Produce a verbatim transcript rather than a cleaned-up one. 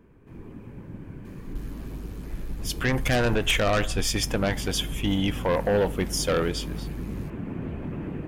Sprint Canada charged a system access fee for all of its services.